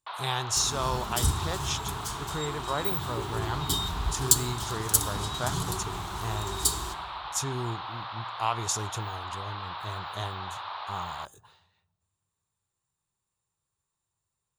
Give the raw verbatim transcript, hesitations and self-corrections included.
And so I pitched the creative writing program to the creative writing faculty, and to obviously to my enjoyment, and and uh,